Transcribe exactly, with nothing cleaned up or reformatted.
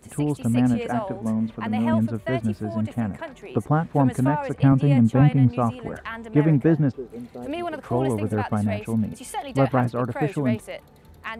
tools to manage active loans for the millions of businesses in Canada. The platform connects accounting and banking software, giving businesses control over their financial needs. Leverage artificial intelligence.